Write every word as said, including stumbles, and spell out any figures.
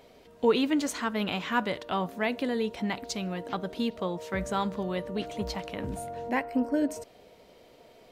Or even just having a habit of regularly connecting with other people, for example with weekly check-ins. That concludes